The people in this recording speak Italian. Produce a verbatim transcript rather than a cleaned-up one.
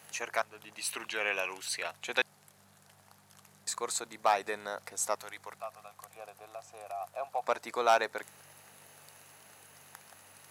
cercando di distruggere la Russia. C'è da il discorso di Biden, che è stato riportato dal Corriere della Sera, è un po' particolare perché